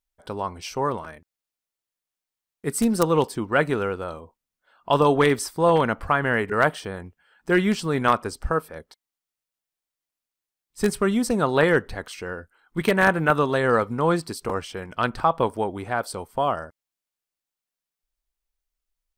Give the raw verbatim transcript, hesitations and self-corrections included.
along a shoreline. It seems a little too regular, though. Although waves flow in a primary direction, they're usually not this perfect. Since we're using a layered texture, we can add another layer of noise distortion on top of what we have so far.